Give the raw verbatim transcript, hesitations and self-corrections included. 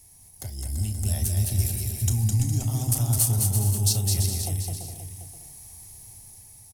Kan je niet blijven negeren? Doe nu je aanvraag voor een bodemsanering op.